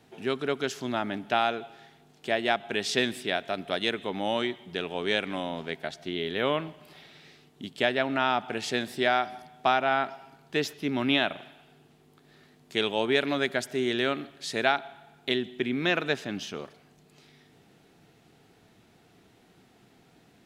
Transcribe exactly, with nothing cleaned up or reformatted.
Yo creo que es fundamental que haya presencia, tanto ayer como hoy, del Gobierno de Castilla y León y que haya una presencia para testimoniar que el Gobierno de Castilla y León será el primer defensor